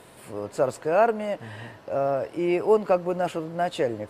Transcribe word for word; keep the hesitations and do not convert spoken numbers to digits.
в царской армии, uh-huh. и он как бы наш начальник.